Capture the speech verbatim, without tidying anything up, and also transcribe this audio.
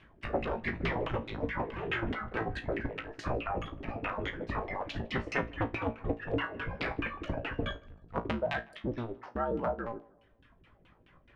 Welcome back to my world.